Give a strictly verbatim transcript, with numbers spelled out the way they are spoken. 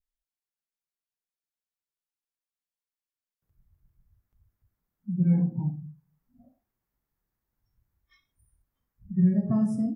दृढ़ता, दृढ़ता से